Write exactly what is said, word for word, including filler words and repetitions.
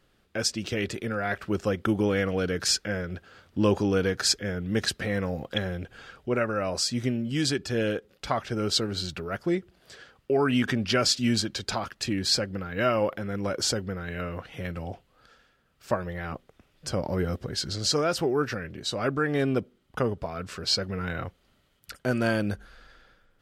S D K to interact with like Google Analytics and Localytics and Mixpanel and whatever else. You can use it to talk to those services directly, or you can just use it to talk to Segment dot I O and then let Segment dot I O handle farming out to all the other places. And so that's what we're trying to do. So I bring in the CocoaPod for Segment dot I O, and then